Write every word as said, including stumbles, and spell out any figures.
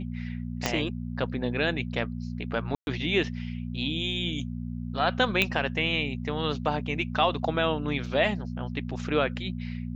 é, Campina Grande, que é, tipo, é muitos dias. E lá também, cara, tem, tem umas barraquinhas de caldo, como é no inverno, é um tipo frio aqui.